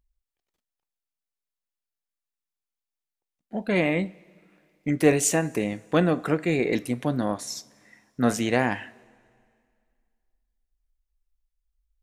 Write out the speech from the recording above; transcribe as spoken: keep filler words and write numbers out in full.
Ok, interesante. Bueno, creo que el tiempo nos, nos dirá.